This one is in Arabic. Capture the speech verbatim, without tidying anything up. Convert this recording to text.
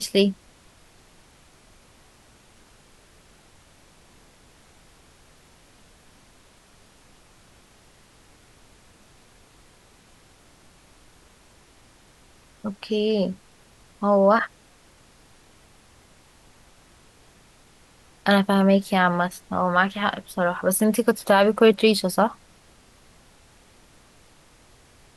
ليه؟ اوكي. هو انا فاهماكي يا عم، هو معاكي حق بصراحة، بس انتي كنت بتلعبي كورة ريشة صح؟